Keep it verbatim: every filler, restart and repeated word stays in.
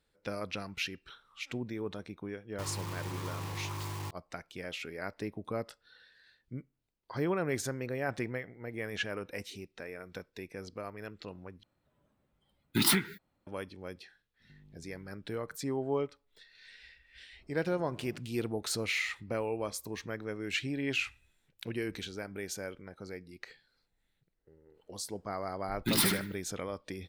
a Jumpship stúdiót, akik ugye a Somerville-lel most adták ki első játékukat. Ha jól emlékszem, még a játék megjelenése előtt egy héttel jelentették ezt be, ami nem tudom, hogy vagy, vagy ez ilyen mentőakció volt. Illetve van két Gearboxos, beolvasztós, megvevős hír is. Ugye ők is az Embracernek az egyik oszlopává váltak, az Embracer alatti